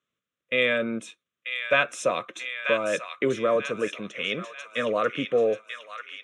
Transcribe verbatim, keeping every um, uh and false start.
And that sucked, but it was relatively contained, and a lot of people